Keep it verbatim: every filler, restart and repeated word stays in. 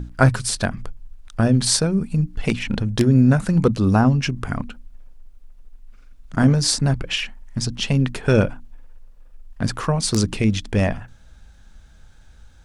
I could stamp. I am so impatient of doing nothing but lounge about. I am as snappish as a chained cur, as cross as a caged bear.